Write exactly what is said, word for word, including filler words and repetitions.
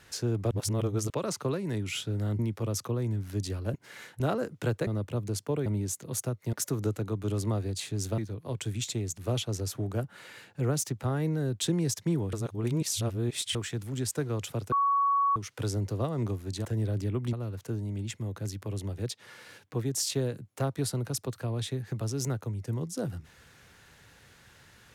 Po raz kolejny już na po raz kolejny w wydziale, no ale pretekst naprawdę sporo jest ostatnio tekstów do tego, by rozmawiać z wami. To oczywiście jest wasza zasługa. Rusty Pine, czym jest miłość? Mistrza wyściął się dwudziestego czwartego. Już prezentowałem go w wydziale Radia Lublin, ale wtedy nie mieliśmy okazji porozmawiać. Powiedzcie, ta piosenka spotkała się chyba ze znakomitym odzewem.